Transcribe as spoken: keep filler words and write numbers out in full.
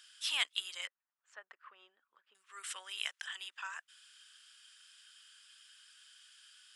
"Can't eat it," said the queen, looking ruefully at the honey pot.